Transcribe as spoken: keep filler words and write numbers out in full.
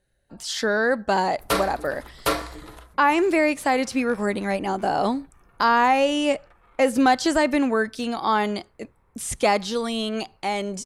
Sure, but whatever. I'm very excited to be recording right now, though. I, as much as I've been working on scheduling and